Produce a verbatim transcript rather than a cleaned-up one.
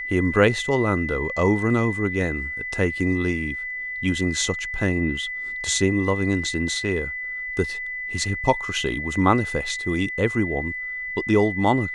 He embraced Orlando over and over again at taking leave, using such pains to seem loving and sincere that his hypocrisy was manifest to everyone but the old monarch,